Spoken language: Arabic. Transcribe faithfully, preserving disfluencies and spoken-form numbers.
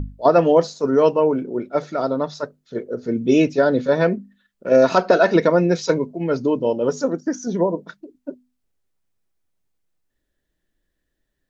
وعدم ممارسة الرياضة وال- والقفل على نفسك في, في البيت يعني فاهم. آه، حتى الأكل كمان نفسك بتكون مسدودة والله بس ما بتحسش برضه.